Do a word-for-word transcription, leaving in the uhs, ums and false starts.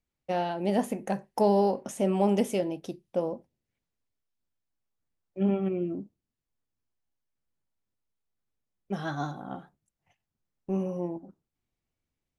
いやー、目指す学校専門ですよね、きっと。うん。まあ、うん。